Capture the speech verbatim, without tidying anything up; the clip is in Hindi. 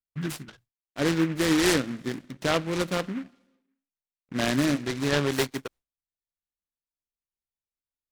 अरे रुक जाइए, क्या बोला था आपने? मैंने देखिए विले की